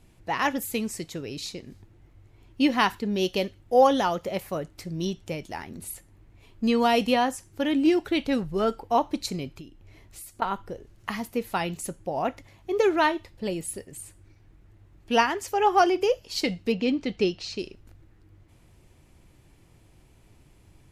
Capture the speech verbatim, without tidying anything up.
embarrassing situation. You have to make an all-out effort to meet deadlines. New ideas for a lucrative work opportunity sparkle as they find support in the right places. Plans for a holiday should begin to take shape.